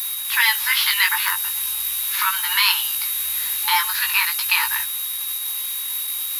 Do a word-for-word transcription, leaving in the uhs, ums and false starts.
transition never happened from the maid, and we could get it together.